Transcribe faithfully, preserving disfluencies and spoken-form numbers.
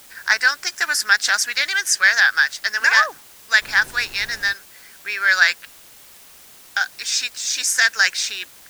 I don't think there was much else. We didn't even swear that much. And then we no. got, like, halfway in, and then we were like, uh, she she said, like, she